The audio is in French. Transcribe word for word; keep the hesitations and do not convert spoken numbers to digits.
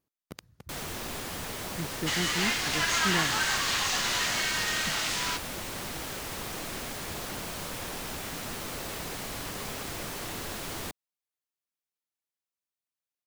Elle se rencontre vers Sinara.